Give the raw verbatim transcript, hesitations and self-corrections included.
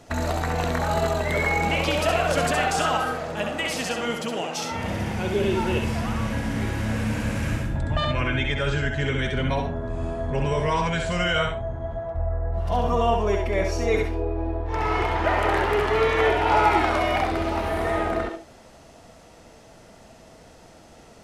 Nicky Darter takes off, and this is a move to watch. How good is this? Maar Nicky, zeven kilometer en man. Ronde van Vlaanderen is voor u, hè? Ongelooflijk uh, sick.